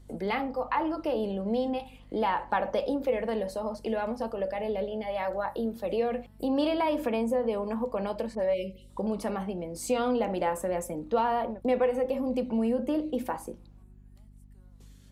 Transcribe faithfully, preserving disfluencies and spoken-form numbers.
blanco, algo que ilumine la parte inferior de los ojos, y lo vamos a colocar en la línea de agua inferior. Y mire la diferencia de un ojo con otro, se ve con mucha más dimensión, la mirada se ve acentuada. Me parece que es un tip muy útil y fácil.